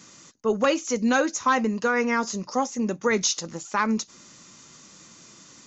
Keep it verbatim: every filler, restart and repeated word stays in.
but wasted no time in going out and crossing the bridge to the sand.